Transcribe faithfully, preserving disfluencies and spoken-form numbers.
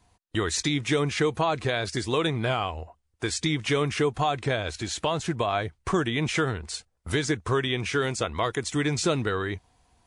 Your Steve Jones Show podcast is loading now. The Steve Jones Show podcast is sponsored by Purdy Insurance. Visit Purdy Insurance on Market Street in Sunbury